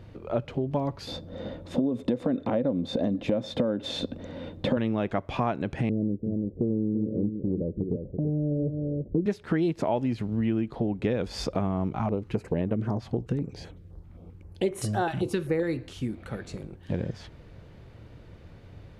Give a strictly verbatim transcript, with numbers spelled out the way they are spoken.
a toolbox full of different items and just starts turning like a pot and a pan. It just creates all these really cool gifts um, out of just random household things. It's uh, it's a very cute cartoon. It is.